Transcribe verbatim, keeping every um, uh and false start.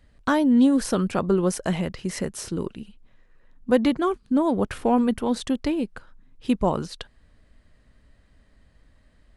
"I knew some trouble was ahead," he said slowly, "but did not know what form it was to take." He paused.